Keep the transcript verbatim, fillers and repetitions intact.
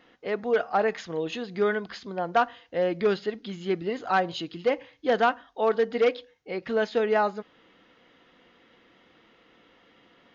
E, bu ara kısmına ulaşıyoruz. Görünüm kısmından da e, gösterip gizleyebiliriz aynı şekilde. Ya da orada direkt e, klasör yazdım.